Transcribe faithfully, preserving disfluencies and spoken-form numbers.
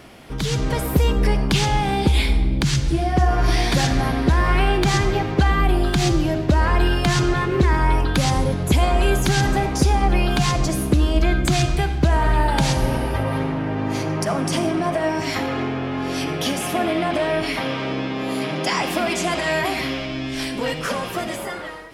Keep a secret, kid. Yeah. Got my mind on your body and your body on my mind. Got a taste for the cherry, I just need to take a bite. Don't tell your mother. Kiss one another. Die for each other. We're cold for the summer.